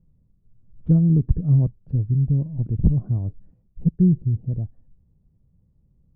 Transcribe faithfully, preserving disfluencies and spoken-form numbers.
John looked out the window of the show house, happy he had a